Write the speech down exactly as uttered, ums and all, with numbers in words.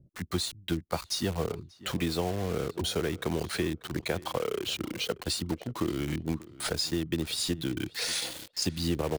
plus possible de partir euh, tous les ans euh, au soleil comme on le fait tous les quatre. Euh, je, j'apprécie beaucoup que vous me fassiez bénéficier de ces billets vraiment